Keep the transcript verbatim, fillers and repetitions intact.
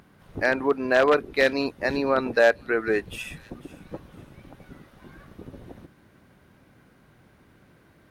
And would never deny anyone that privilege.